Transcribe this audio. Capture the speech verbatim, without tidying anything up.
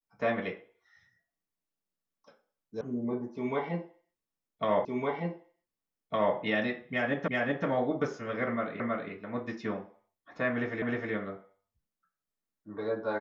هتعمل ايه؟ لمدة يوم واحد. اه. يوم واحد. اه يعني يعني انت يعني انت موجود بس من غير مرئي مرئي لمدة يوم. هتعمل ايه في اليوم إيه في اليوم ده؟ بجد